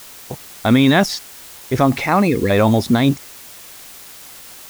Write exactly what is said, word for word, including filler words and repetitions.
I mean, that's, if I'm counting it right, almost nineteen